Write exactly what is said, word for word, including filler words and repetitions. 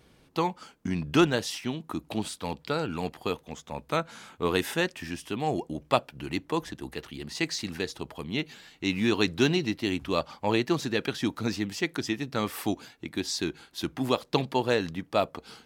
une donation que Constantin, l'empereur Constantin, aurait faite justement au, au pape de l'époque, c'était au quatrième siècle, Sylvestre Ier, et lui aurait donné des territoires. En réalité, on s'était aperçu au quinzième siècle que c'était un faux, et que ce, ce pouvoir temporel du pape